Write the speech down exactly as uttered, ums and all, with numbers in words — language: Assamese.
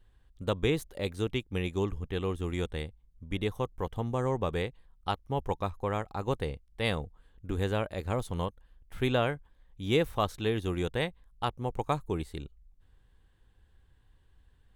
দ্য বেষ্ট এক্সোটিক মেৰিগোল্ড হোটেলৰ জৰিয়তে বিদেশত প্ৰথমবাৰৰ বাবে আত্মপ্ৰকাশ কৰাৰ আগতে তেওঁ দুহেজাৰ এঘাৰ চনত থ্ৰিলাৰ য়ে ফাছলেৰ জৰিয়তে আত্মপ্ৰকাশ কৰিছিল।